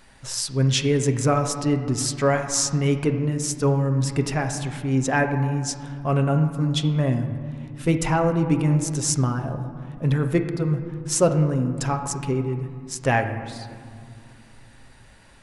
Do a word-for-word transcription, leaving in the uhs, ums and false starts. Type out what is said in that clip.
When she is exhausted, distress, nakedness, storms, catastrophes, agonies on an unflinching man, fatality begins to smile, and her victim, suddenly intoxicated, staggers.